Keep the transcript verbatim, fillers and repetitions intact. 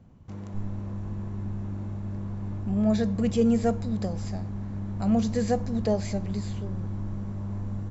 может быть я не запутался а может и запутался в лесу